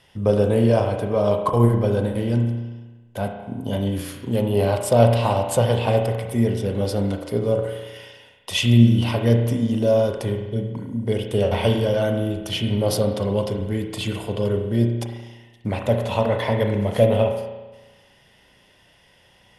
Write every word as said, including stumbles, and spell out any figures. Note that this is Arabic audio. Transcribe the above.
بدنية، هتبقى قوي بدنيا. هت- يعني يعني هتساعد هتسهل حياتك كتير، زي مثلا انك تقدر تشيل حاجات تقيلة ت- ب- بارتياحية، يعني تشيل مثلا طلبات البيت، تشيل خضار البيت، محتاج تحرك حاجة من مكانها.